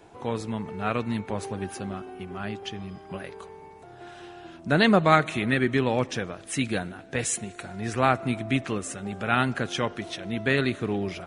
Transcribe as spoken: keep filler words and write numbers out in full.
kozmom, narodnim poslovicama i majčinim mlekom. Da nema baki, ne bi bilo očeva, cigana, pesnika, ni zlatnih Beatlesa, ni Branka Ćopića, ni belih ruža,